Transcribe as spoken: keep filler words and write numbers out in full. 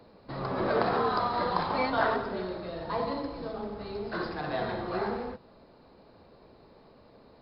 Fantastic. I didn't know things. It's kind of amazing.